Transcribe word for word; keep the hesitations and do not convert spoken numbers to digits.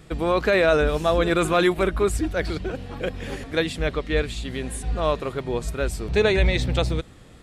Było okej, okay, ale on mało nie rozwalił perkusji, także graliśmy jako pierwsi, więc no trochę było stresu. Tyle, ile mieliśmy czasu